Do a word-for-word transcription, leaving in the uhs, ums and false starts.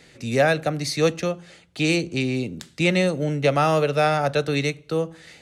actividad del C A M dieciocho que eh, tiene un llamado, ¿verdad?, a trato directo